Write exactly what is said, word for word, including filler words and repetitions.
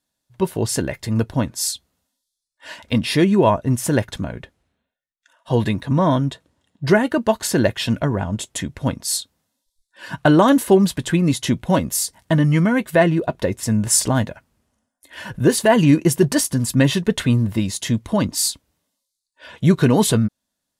before selecting the points. Ensure you are in select mode. Holding Command, drag a box selection around two points. A line forms between these two points and a numeric value updates in the slider. This value is the distance measured between these two points. You can also